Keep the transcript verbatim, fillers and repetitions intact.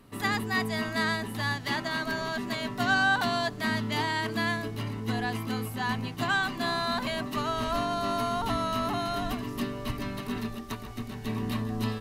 Сознательно заведомо ложный путь, наверное, вырасту сорняком, но и пусть.